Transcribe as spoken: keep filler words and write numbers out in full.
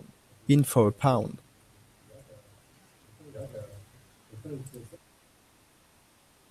In for a pound.